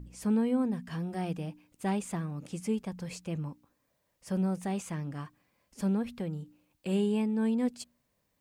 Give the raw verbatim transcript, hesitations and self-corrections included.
そのような考えで財産を築いたとしても、その財産がその人に永遠の命、